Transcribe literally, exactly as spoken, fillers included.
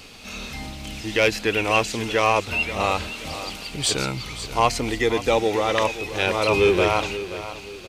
You guys did an awesome job. Uh, it's awesome to get a double right off the bat. Absolutely.